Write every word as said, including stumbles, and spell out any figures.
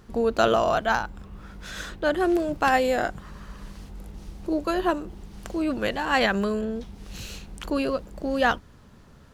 กูตลอดอะแล้วถ้ามึงไปอะกูก็ทำกูอยู่ไม่ได้อะมึงกูอยู่กูอยาก